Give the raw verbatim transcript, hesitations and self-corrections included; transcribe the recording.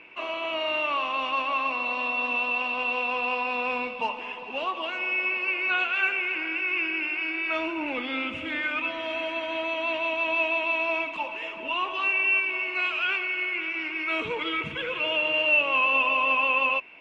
الفراق